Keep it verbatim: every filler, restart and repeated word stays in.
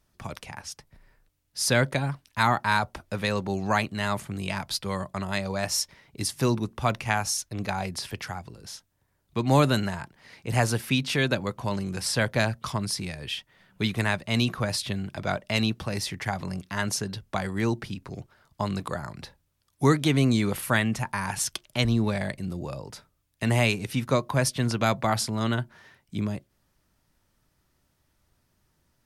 podcast. Circa, our app, available right now from the App Store on iOS, is filled with podcasts and guides for travelers. But more than that, it has a feature that we're calling the Circa Concierge, where you can have any question about any place you're traveling answered by real people on the ground. We're giving you a friend to ask anywhere in the world. And hey, if you've got questions about Barcelona, you might